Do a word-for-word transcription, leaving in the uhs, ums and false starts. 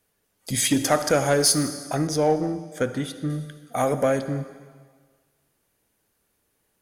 Die vier Takte heißen: ansaugen, verdichten, arbeiten.